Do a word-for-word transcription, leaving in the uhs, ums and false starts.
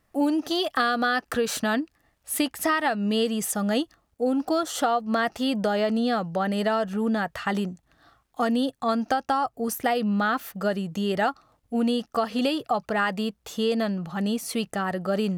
उनकी आमा कृष्णन, शिक्षा र मेरीसँगै उनको शवमाथि दयनीय बनेर रुन थालिन् अनि अन्ततः उसलाई माफ गरिदिएर उनी कहिल्यै अपराधी थिएनन् भनी स्वीकार गरिन्।